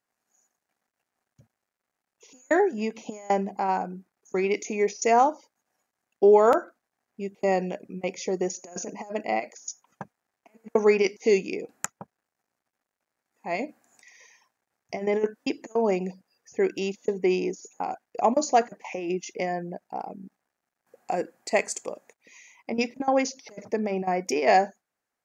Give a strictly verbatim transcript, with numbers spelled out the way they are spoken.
Here you can um, read it to yourself, or you can make sure this doesn't have an X and it'll read it to you. Okay, and then it'll keep going through each of these, uh, almost like a page in um, a textbook. And you can always check the main idea